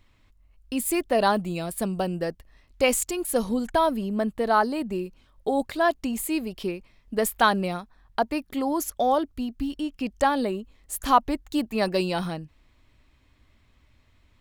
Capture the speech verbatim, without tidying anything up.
ਇਸੇ ਤਰ੍ਹਾਂ ਦੀਆਂ ਸਬੰਧਤ ਟੈਸਟਿੰਗ ਸਹੂਲਤਾਂ ਵੀ ਮੰਤਰਾਲੇ ਦੇ ਓਖਲਾ ਟੀਸੀ ਵਿਖੇ ਦਸਤਾਨਿਆਂ ਅਤੇ ਕਲੋਜ਼ ਆਲ ਪੀਪੀਈ ਕਿੱਟਾਂ ਲਈ ਸਥਾਪਿਤ ਕੀਤੀਆਂ ਗਈਆਂ ਹਨ।